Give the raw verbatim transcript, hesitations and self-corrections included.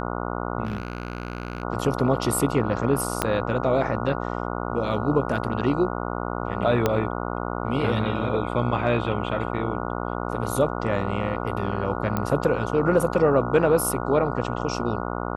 انت شفت ماتش السيتي اللي خلص تلاتة واحد ده بأعجوبة بتاعت رودريجو يعني. ايوه ايوه مي كان يعني الفم حاجه ومش عارف ايه وال- بالظبط يعني ال- لو كان ستر لولا ستر ربنا بس الكوره ما كانتش بتخش جون.